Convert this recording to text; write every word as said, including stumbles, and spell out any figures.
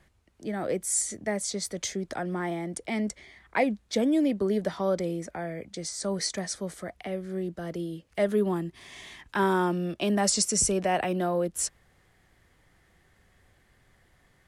you know, it's that's just the truth on my end. And I genuinely believe the holidays are just so stressful for everybody, everyone. Um, and that's just to say that I know it's